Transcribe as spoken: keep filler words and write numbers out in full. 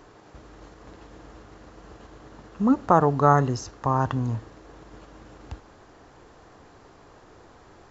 Мы поругались парни.